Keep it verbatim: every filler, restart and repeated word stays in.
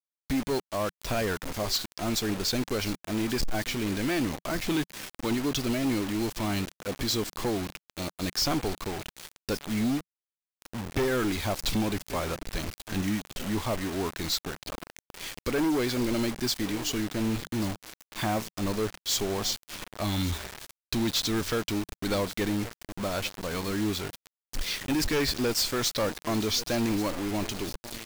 people are tired of ask, answering the same question, and it is actually in the manual. Actually, when you go to the manual, you will find a piece of code, uh, an example code, that you barely have to modify that thing, and you you have your working script. But anyways, I'm gonna make this video so you can, you know, have another source um, to which to refer to without getting bashed by other users. In this case, let's first start understanding what we want to do.